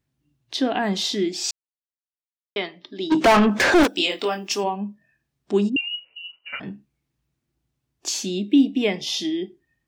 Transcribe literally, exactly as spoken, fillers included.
这暗示现理当特别端庄，不厌其必变时，